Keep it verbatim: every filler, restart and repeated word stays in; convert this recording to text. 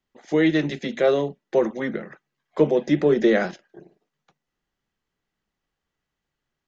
Fue identificado por Weaver como tipo ideal.